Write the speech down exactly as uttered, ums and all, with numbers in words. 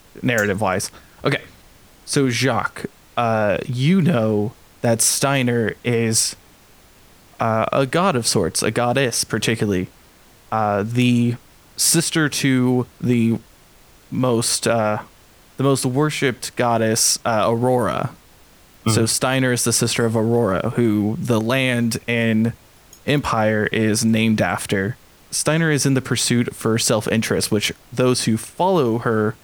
narrative-wise. Okay, so Jacques, uh, you know that Steiner is uh, a god of sorts, a goddess particularly, uh, the sister to the most uh, the most worshipped goddess, uh, Aurora. Mm-hmm. So Steiner is the sister of Aurora, who the land in Empire is named after. Steiner is in the pursuit for self-interest, which those who follow her